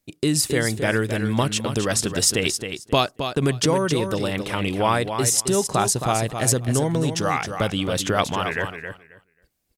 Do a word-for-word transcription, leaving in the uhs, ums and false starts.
is faring better than much of the rest of the state, but the majority of the land countywide is still classified as abnormally dry by the U S Drought Monitor.